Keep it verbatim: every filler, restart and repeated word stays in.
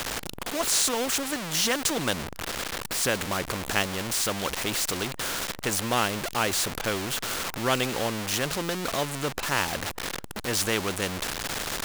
"What sort of a gentleman?" said my companion somewhat hastily, his mind, I suppose, running on gentlemen of the pad, as they were then